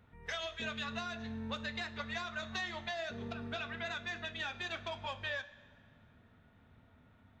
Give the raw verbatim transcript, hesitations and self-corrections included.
Quer ouvir a verdade? Você quer que eu me abra? Eu tenho medo. Pela primeira vez na minha vida eu estou com medo.